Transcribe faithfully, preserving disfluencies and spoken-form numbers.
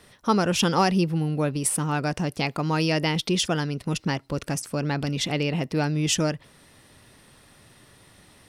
Hamarosan archívumunkból visszahallgathatják a mai adást is, valamint most már podcast formában is elérhető a műsor.